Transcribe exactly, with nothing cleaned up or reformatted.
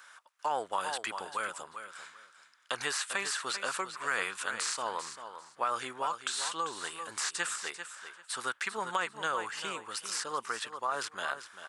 All wise people wear them. And his face was ever grave and solemn, while he walked slowly and stiffly, so that people might know he was the celebrated wise man